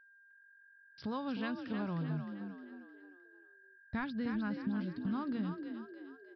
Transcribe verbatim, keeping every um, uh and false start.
Слово женского рода. Каждый из нас может многое,